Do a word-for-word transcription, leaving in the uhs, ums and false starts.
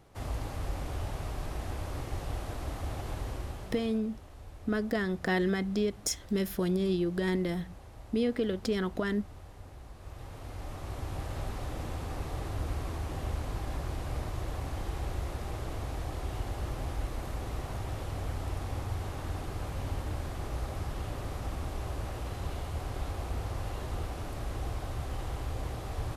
Piny ma gang kal madit me pwonye i Uganda miyo ki lutino kwan